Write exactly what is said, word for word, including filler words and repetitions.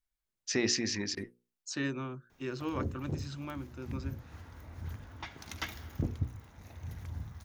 Sí, sí, sí, sí. Sí, no, y eso actualmente sí es un meme, entonces no sé.